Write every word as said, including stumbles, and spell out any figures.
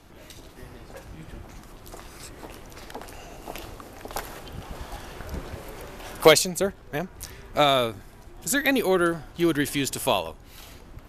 Question, sir, ma'am? Uh, is there any order you would refuse to follow?